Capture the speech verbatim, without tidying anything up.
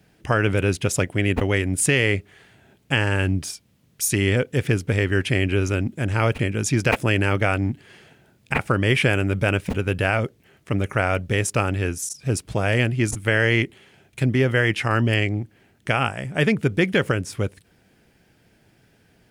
part of it is just like we need to wait and see and see if his behavior changes and, and how it changes. He's definitely now gotten affirmation and the benefit of the doubt from the crowd based on his his play. And he's very, can be a very charming guy. I think the big difference with